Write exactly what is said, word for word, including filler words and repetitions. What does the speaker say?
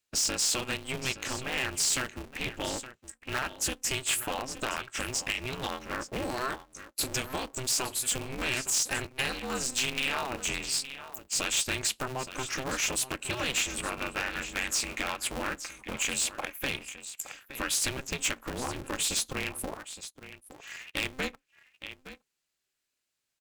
It says, so that you may command certain people not to teach false doctrines any longer, or to devote themselves to myths and endless genealogies. Such things promote controversial speculations rather than advancing God's word, which is by faith. First Timothy chapter one, verses three and four. A big, a big